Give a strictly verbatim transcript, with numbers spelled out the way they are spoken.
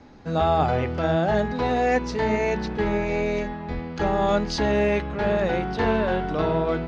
life, and let it be consecrated, Lord,